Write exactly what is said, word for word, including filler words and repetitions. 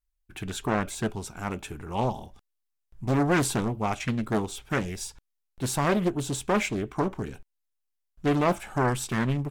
to describe Sybil's attitude at all, but Orissa, watching the girl's face, decided it was especially appropriate. They left her standing